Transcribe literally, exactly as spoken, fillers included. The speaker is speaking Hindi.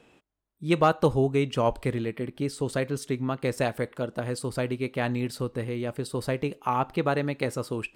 ये बात तो हो गई जॉब के रिलेटेड कि सोसाइटल स्टिग्मा कैसे अफेक्ट करता है, सोसाइटी के क्या नीड्स होते हैं या फिर सोसाइटी आपके बारे में कैसा सोचती